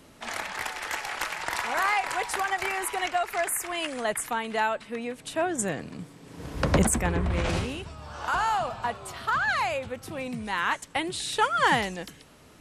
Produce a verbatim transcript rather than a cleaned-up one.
All right, which one of you is going to go for a swing? Let's find out who you've chosen. It's going to be, oh, a tie between Matt and Sean.